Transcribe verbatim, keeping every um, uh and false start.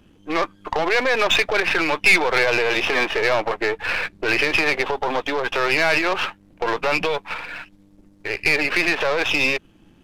no, como primero no sé cuál es el motivo real de la licencia, digamos, porque la licencia dice que fue por motivos extraordinarios, por lo tanto eh, es difícil saber si